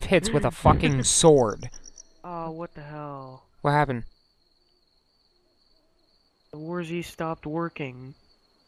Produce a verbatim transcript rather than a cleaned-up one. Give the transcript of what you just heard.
hits with a fucking sword. Oh, what the hell? What happened? The Warzy stopped working.